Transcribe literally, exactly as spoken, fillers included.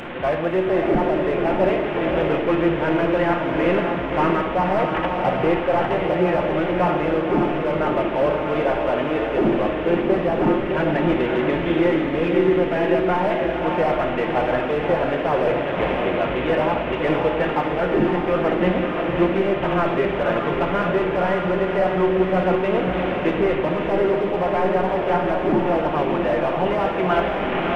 इस वजह से इसका देखा करें, इसमें बिल्कुल भी ध्यान न करें। आप मेन काम आपका है अपडेट करा के सही डॉक्यूमेंट का मेल करना, बस और कोई रास्ता नहीं है इसके सिवा। तो इस पर ज़्यादा ध्यान नहीं देंगे, क्योंकि ये मेल में जो पाया जाता है उसे आप अनदेखा करें, तो इसे हमेशा अवॉइड करिएगा। तो ये रहा सेकेंड क्वेश्चन। आप थर्ड क्वेश्चन की ओर बढ़ते हैं, जो कि है कहाँ अपडेट कराएं। तो कहाँ अपडेट कराएं इस वजह से आप लोग पूछा करते हैं। देखिए बहुत सारे लोगों को बताया जा रहा है कि आप लखनऊ का वहाँ हो जाएगा, भले आपकी मार्क्स